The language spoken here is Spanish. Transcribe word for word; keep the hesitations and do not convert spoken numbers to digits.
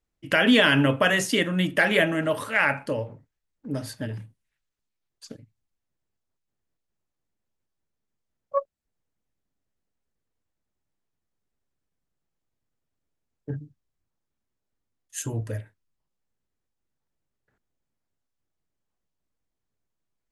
Italiano, pareciera un italiano enojato. No sé. Sí. Súper.